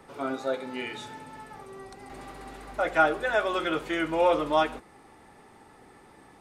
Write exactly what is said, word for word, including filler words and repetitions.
phones they can use. Okay, we're going to have a look at a few more of them, like